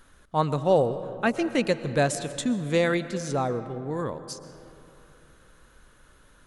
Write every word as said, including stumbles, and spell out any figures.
On the whole, I think they get the best of two very desirable worlds.